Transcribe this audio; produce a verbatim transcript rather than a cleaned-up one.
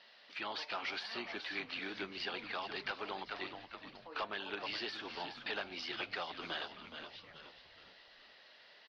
Confiance, car je sais que tu es Dieu de miséricorde et ta volonté, comme elle le disait souvent, est la miséricorde même.